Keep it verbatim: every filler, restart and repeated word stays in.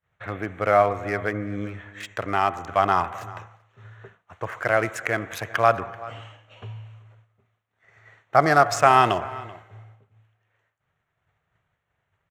vybral Zjevení čtrnáct dvanáct, a to v kralickém překladu. Tam je napsáno: